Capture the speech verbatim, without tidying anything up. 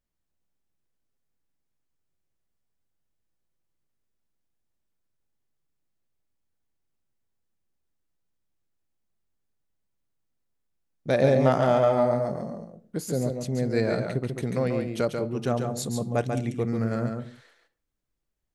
Beh, ma questa è un'ottima idea, anche perché noi già produciamo insomma barili con,